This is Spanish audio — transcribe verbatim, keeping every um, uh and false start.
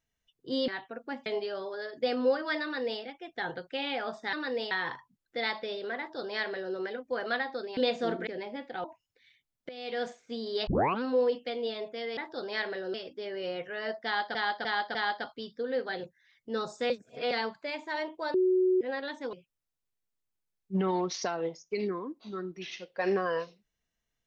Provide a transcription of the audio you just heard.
y por cuestión de muy buena manera, que tanto que, o sea, de manera traté de maratoneármelo, no me lo pude maratonear, me sorprendió de trabajo, pero sí estoy muy pendiente de maratoneármelo, de, de ver eh, cada, cada, cada, cada capítulo. Y bueno, no sé, eh, ustedes saben cuándo estrenar la segunda. No, sabes que no, no han dicho acá nada.